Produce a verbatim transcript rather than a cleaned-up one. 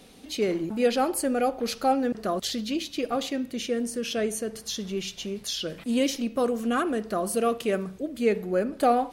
W bieżącym roku szkolnym to trzydzieści osiem tysięcy sześćset trzydzieści trzy. I jeśli porównamy to z rokiem ubiegłym, to